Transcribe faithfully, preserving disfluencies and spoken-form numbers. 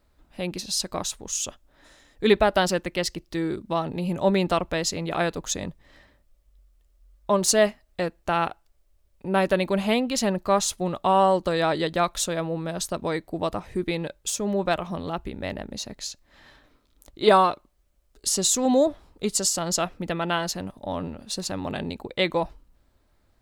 henkisessä kasvussa. Ylipäätään se, että keskittyy vaan niihin omiin tarpeisiin ja ajatuksiin, on se, että näitä niin kuin henkisen kasvun aaltoja ja jaksoja mun mielestä voi kuvata hyvin sumuverhon läpi menemiseksi. Ja se sumu itsessänsä, mitä mä näen sen, on se semmoinen niin kuin ego.